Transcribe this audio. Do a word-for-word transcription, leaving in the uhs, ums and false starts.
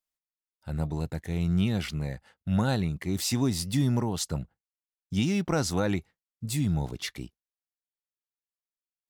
Она была такая нежная, маленькая, всего с дюйм ростом. Ее и прозвали Дюймовочкой.